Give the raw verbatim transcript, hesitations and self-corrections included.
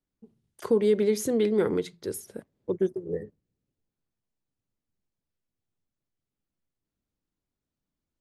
Koruyabilirsin bilmiyorum açıkçası. O düzeni.